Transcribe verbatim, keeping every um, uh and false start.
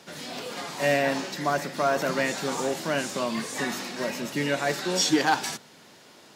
And to my surprise, I ran into an old friend from since what since junior high school. Yeah.